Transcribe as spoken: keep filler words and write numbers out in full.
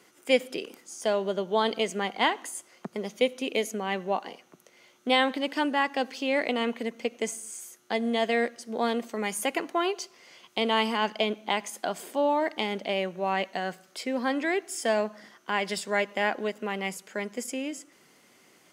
fifty. So well, the one is my x, and the fifty is my y. Now I'm going to come back up here, and I'm going to pick this another one for my second point, and I have an x of four and a y of two hundred, so I just write that with my nice parentheses.